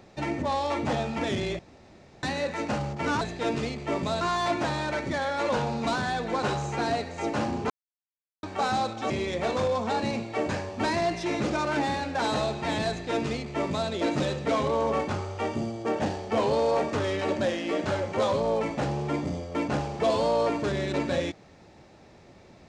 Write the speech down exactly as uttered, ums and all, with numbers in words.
Hello, honey, man, she got her hand out, asking me for money. I said, go, go, pretty baby, go, go, pretty baby.